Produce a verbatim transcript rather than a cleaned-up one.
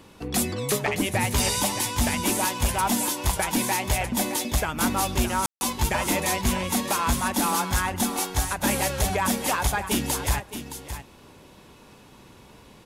Beni beni, beni gandigam, beni beni, tamam olmina. Dale beni, vamos a tomar, a bailar cumbia, capatilla.